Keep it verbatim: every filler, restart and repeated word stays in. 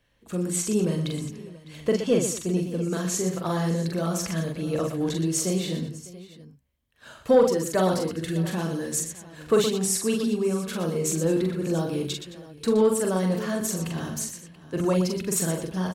From the steam engine that hissed beneath the massive iron and glass canopy of Waterloo Station. Porters darted between travellers, pushing squeaky-wheel trolleys loaded with luggage towards the line of hansom cabs that waited beside the platform.